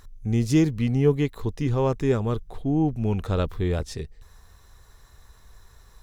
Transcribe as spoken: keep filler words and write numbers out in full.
নিজের বিনিয়োগে ক্ষতি হওয়াতে আমার খুব মন খারাপ হয়ে আছে।